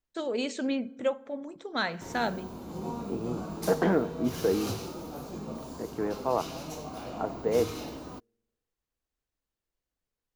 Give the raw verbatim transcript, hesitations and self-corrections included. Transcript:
Isso isso me preocupou muito mais, sabe? Sim, isso aí é que eu ia falar. As bets